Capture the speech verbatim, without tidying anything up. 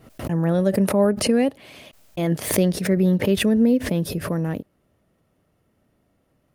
I'm really looking forward to it. And thank you for being patient with me. Thank you for not